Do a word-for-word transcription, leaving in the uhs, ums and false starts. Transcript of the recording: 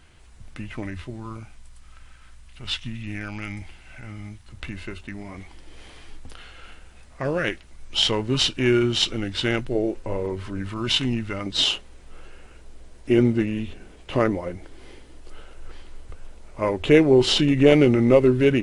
P twenty-four, Tuskegee Airmen, and the P fifty-one. Alright, so this is an example of reversing events in the timeline. Okay, we'll see you again in another video.